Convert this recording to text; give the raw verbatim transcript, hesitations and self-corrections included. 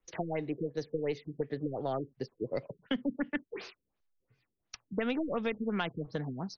time because this relationship is not long to this world. Then we go over to the Michelson house.